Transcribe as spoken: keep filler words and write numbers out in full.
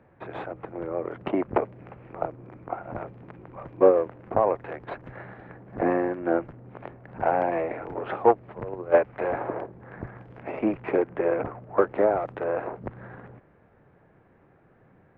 It's something we ought to keep uh, uh, above politics. And uh, I was hopeful that uh, he could uh, work out uh,